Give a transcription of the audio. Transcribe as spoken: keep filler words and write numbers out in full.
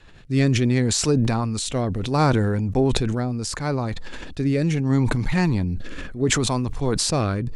The engineer slid down the starboard ladder and bolted round the skylight to the engine room companion, which was on the port side,